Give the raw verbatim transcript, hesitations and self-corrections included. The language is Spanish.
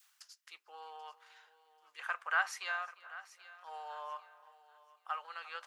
tipo viajar por Asia o alguno que otro.